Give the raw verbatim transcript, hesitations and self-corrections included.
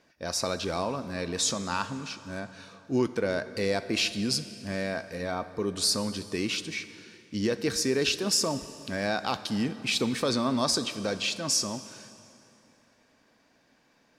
é a sala de aula, né, lecionarmos, né? Outra é a pesquisa, né, é a produção de textos, e a terceira é a extensão. É, aqui estamos fazendo a nossa atividade de extensão